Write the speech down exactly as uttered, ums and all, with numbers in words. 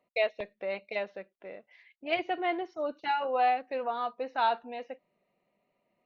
कह सकते हैं, कह सकते हैं। ये सब मैंने सोचा हुआ है, फिर वहां पे साथ में ऐसे